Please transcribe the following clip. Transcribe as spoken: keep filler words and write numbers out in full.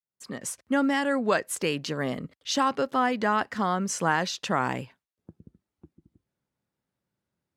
business, no matter what stage you're in. Shopify.com slash try.